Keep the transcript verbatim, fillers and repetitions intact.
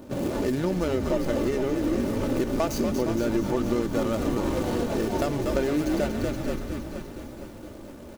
el número de pasajeros que pasan por el aeropuerto de Tarrasa. Están previstas